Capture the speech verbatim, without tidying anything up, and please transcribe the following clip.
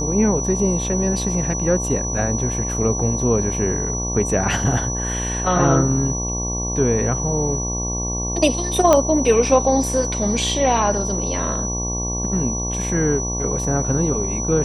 因为我最近身边的事情还比较简单，就是除了工作就是回家。嗯，对，然后你工作和公，比如说公司同事啊，都怎么样？嗯，就是我想想，可能有一个